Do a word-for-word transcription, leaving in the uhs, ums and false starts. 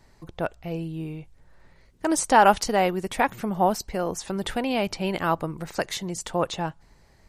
dot a u. I'm going to start off today with a track from Horse Pills from the twenty eighteen album Reflection is Torture.